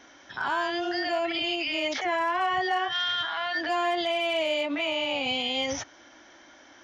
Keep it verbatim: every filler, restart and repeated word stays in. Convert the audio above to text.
अंगुलिगे चाला गले में